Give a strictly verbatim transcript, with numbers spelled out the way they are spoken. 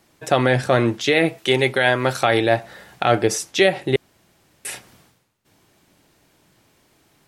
Tá mé chun dé ginogram a chaillimh agus dé liamh.